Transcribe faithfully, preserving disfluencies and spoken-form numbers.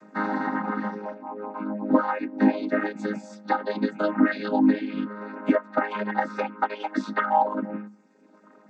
My patronage is stunning as the real me. You're playing a symphony in stone.